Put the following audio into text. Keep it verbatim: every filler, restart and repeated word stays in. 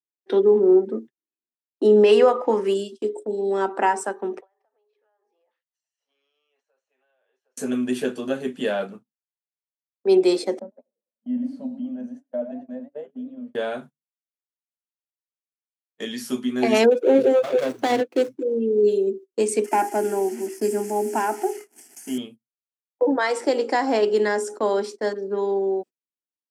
todo mundo, em meio à Covid, com a praça completa. Essa cena me deixa todo arrepiado. Me deixa também. E ele subindo as escadas, né, velhinho já. Ele subindo as é, escadas. Eu, eu, eu espero que esse, esse Papa novo seja um bom Papa. Sim. Por mais que ele carregue nas costas do